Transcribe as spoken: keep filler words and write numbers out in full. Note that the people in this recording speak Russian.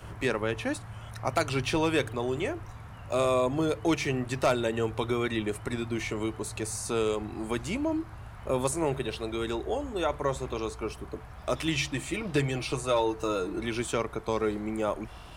первая часть, а также «Человек на Луне». Мы очень детально о нем поговорили в предыдущем выпуске с Вадимом. В основном, конечно, говорил он, но я просто тоже скажу, что это отличный фильм. Дамин Шазел — это режиссер, который меня